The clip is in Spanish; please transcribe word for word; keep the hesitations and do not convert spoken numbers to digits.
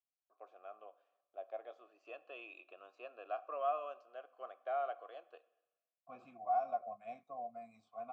proporcionando la carga suficiente y, y que no enciende. ¿La has probado encender conectada a la corriente? Pues igual la conecto, men, y suena